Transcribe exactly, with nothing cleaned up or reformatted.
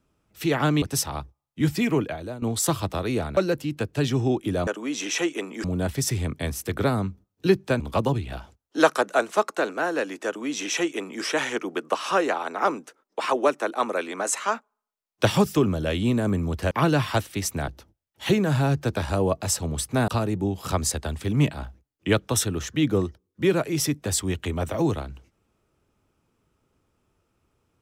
في عام تسعة يثير الإعلان سخط ريانا والتي تتجه إلى ترويج شيء منافسهم إنستغرام للتن غضبها. لقد أنفقت المال لترويج شيء يشهر بالضحايا عن عمد وحولت الأمر لمزحة؟ تحث الملايين من متابعين على حذف سناب. حينها تتهاوى أسهم سناب قارب خمسة في المئة. يتصل شبيغل برئيس التسويق مذعوراً.